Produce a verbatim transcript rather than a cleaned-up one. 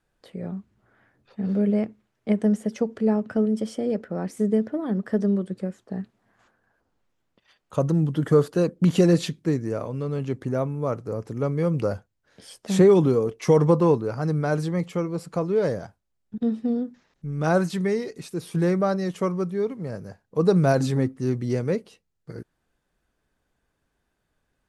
Tüyo. Yani böyle ya da mesela çok pilav kalınca şey yapıyorlar. Sizde yapıyorlar mı? Kadın budu köfte. Kadın budu köfte bir kere çıktıydı ya. Ondan önce pilav mı vardı hatırlamıyorum da. İşte. Şey oluyor, çorbada oluyor. Hani mercimek çorbası kalıyor ya. Hı hı. Mercimeği işte Süleymaniye çorba diyorum yani. O da Hı hı. mercimekli bir yemek. Böyle